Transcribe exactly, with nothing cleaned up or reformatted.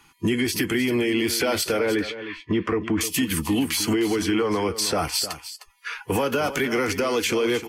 Негостеприимные леса старались не пропустить вглубь своего зеленого царства. Вода преграждала человеку